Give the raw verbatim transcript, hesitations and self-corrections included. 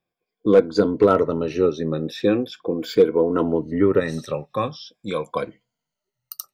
L'exemplar de majors dimensions conserva una motllura entre el cos i el coll.